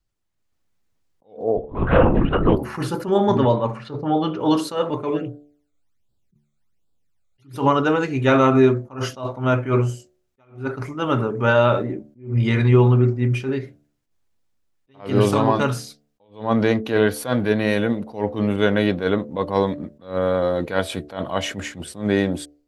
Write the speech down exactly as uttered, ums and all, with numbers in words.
O fırsatım, fırsatım olmadı vallahi. Fırsatım olur, olursa bakabilirim. Kimse bana demedi ki gel hadi paraşüt atlama yapıyoruz. Gel bize katıl demedi. Veya yerini yolunu bildiğim bir şey değil. Denk Abi o gelirsen zaman bakarız. o zaman denk gelirsen deneyelim. Korkunun üzerine gidelim. Bakalım eee, gerçekten aşmış mısın değil misin?